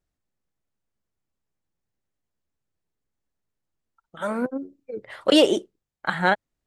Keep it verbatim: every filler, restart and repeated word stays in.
Ah, oye, y, ajá.